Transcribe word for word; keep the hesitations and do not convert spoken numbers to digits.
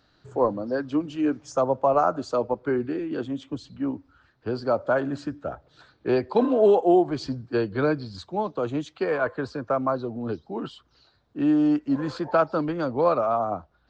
forma, né, de um dinheiro que estava parado, estava para perder, e a gente conseguiu resgatar e licitar. É, como houve esse é, grande desconto, a gente quer acrescentar mais algum recurso e, e licitar também agora a,